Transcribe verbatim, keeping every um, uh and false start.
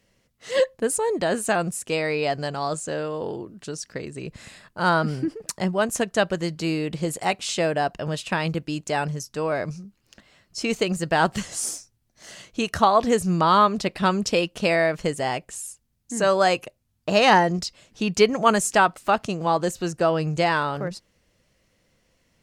This one does sound scary and then also just crazy. Um, I once hooked up with a dude. His ex showed up and was trying to beat down his door. Two things about this. He called his mom to come take care of his ex. Hmm. So, like, and he didn't want to stop fucking while this was going down. Of course.